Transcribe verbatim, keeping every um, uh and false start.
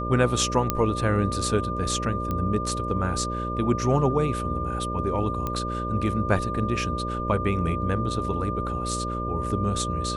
Whenever strong proletarians asserted their strength in the midst of the mass, they were drawn away from the mass by the oligarchs and given better conditions by being made members of the labor castes or of the mercenaries.